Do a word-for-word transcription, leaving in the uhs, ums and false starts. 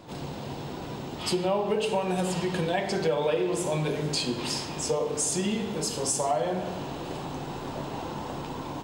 To know which one has to be connected, there are labels on the ink tubes. So C is for cyan,